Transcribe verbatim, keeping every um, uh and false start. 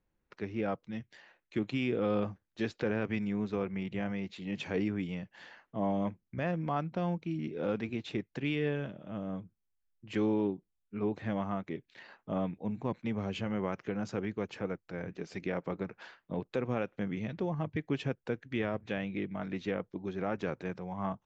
कही आपने, क्योंकि अ, जिस तरह अभी न्यूज़ और मीडिया में ये चीज़ें छाई हुई हैं, अ, मैं मानता हूँ कि अ, देखिए क्षेत्रीय अ, जो लोग हैं वहाँ के, अम, उनको अपनी भाषा में बात करना सभी को अच्छा लगता है। जैसे कि आप अगर उत्तर भारत में भी हैं तो वहाँ पे कुछ हद तक भी आप जाएंगे, मान लीजिए आप गुजरात जाते हैं तो वहाँ